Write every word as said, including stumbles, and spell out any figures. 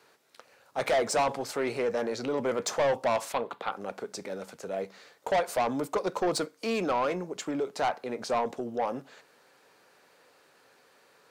Okay, example three here then is a little bit of a twelve bar funk pattern I put together for today. Quite fun. We've got the chords of E nine, which we looked at in example one.